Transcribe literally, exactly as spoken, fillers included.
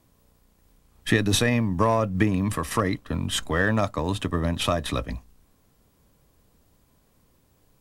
She had the same broad beam for freight and square knuckles to prevent side-slipping.